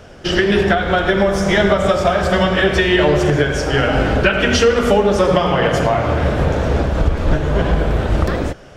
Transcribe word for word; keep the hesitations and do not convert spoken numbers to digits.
Geschwindigkeit mal demonstrieren, was das heißt, wenn man L T E ausgesetzt wird. Das gibt schöne Fotos, das machen wir jetzt mal.